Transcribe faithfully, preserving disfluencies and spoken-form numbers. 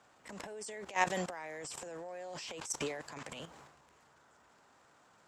Composer Gavin Bryars for the Royal Shakespeare Company.